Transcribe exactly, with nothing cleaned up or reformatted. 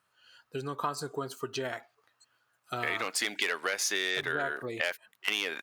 There's no consequence for Jack. Uh, yeah, you don't see him get arrested exactly. or F any of